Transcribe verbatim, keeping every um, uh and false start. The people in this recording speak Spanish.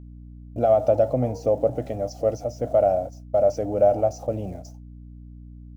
La batalla comenzó por pequeñas fuerzas separadas para asegurar las colinas.